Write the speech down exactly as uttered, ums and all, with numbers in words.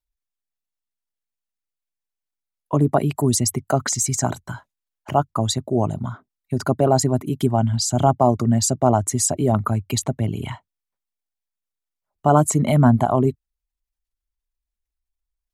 Olipa ikuisesti kaksi sisarta, rakkaus ja kuolema, jotka pelasivat ikivanhassa rapautuneessa palatsissa iankaikkista peliä. Palatsin emäntä oli